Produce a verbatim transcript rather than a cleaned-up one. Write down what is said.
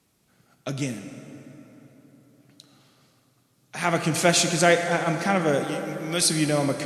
again. I have a confession because I, I'm kind of a, most of you know I'm a